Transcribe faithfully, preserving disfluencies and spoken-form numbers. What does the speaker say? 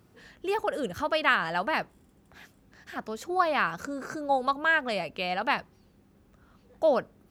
เรียกคนอื่นเข้าไปด่าแล้วแบบหาตัวช่วยอ่ะคือคืองงมากๆเลยอ่ะแกแล้วแบบโกรธ